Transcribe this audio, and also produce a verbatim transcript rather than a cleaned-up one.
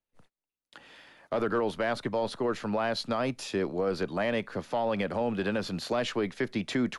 Other girls basketball scores from last night. It was Atlantic falling at home to Denison Schleswig fifty-two